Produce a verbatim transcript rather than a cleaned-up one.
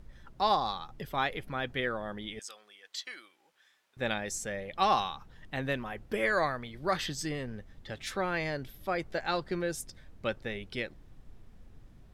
ah. If I if my bear army is only a two, then I say, ah. And then my bear army rushes in to try and fight the alchemist, but they get